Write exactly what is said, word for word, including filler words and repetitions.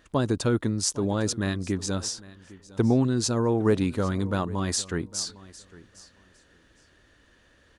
by the tokens the wise man gives us. The mourners are already going about my streets.